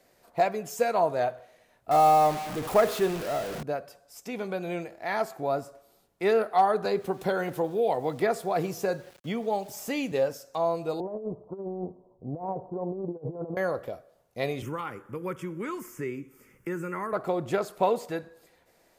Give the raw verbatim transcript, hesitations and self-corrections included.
Having said all that, um, the question uh, that Stephen Ben-Nun asked was, are they preparing for war? Well, guess what? He said, you won't see this on the mainstream national media here in America. And he's right. But what you will see is an article just posted